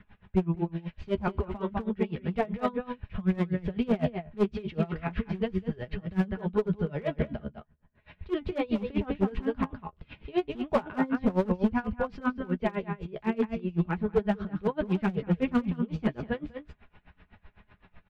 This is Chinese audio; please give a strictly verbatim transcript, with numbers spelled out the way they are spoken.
比如协调各方终止也门战争，承认以色列为记者卡舒吉的死承担更多的责任等等。这个建议非常值得思考，因为尽管安酋、其他波斯湾国家以及埃及与华盛顿在很多问题上有着非常明显的分歧，